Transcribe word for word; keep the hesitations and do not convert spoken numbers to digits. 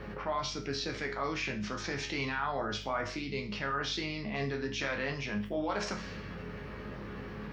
across the Pacific Ocean for fifteen hours by feeding kerosene into the jet engine. Well, what if the